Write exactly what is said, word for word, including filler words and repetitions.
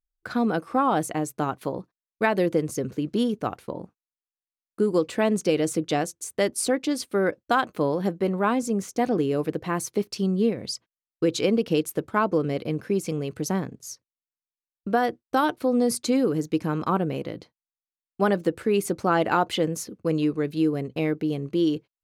come across as thoughtful rather than simply be thoughtful. Google Trends data suggests that searches for thoughtful have been rising steadily over the past fifteen years, which indicates the problem it increasingly presents. But thoughtfulness, too, has become automated. One of the pre-supplied options when you review an Airbnb